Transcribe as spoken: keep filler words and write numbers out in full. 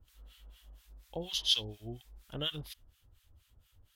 Also, another